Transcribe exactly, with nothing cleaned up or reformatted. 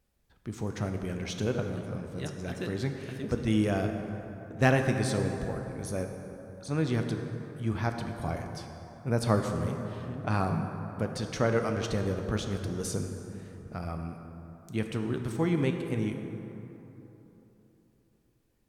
before trying to be understood. I don't know if that's yeah, exact that's phrasing, I but so. the uh, that I think is so important. Is that sometimes you have to you have to be quiet, and that's hard for me. Um, but to try to understand the other person, you have to listen. Um, you have to re- before you make any